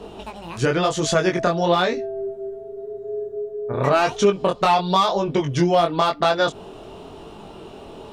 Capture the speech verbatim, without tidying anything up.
Jadi langsung saja kita mulai. Racun pertama untuk Juan, matanya